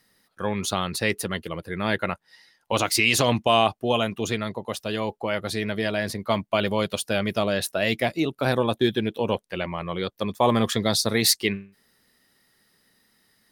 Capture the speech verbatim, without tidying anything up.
runsaan seitsemän kilometrin aikana. Osaksi isompaa puolen tusinan kokoista joukkoa, joka siinä vielä ensin kamppaili voitosta ja mitaleista, eikä Ilkka Herola tyytynyt odottelemaan. Oli ottanut valmennuksen kanssa riskin